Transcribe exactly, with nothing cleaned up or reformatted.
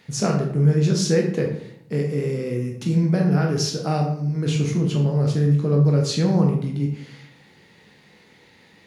Pensate, nel duemiladiciassette eh, eh, Tim Bernardes ha messo su insomma una serie di collaborazioni, di, di